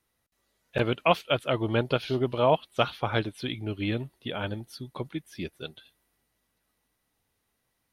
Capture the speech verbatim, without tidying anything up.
Er wird oft als Argument dafür gebraucht, Sachverhalte zu ignorieren, die einem zu kompliziert sind.